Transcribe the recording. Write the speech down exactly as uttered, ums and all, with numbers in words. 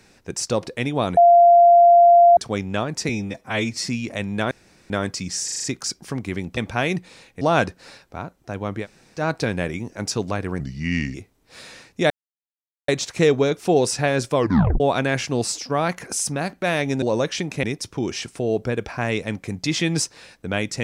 that stopped anyone between nineteen eighty and nineteen ninety-six from giving campaign blood, but they won't be able to start donating until later in the year. The aged care workforce has voted for a national strike smack bang in the election candidates push for better pay and conditions. The May tenth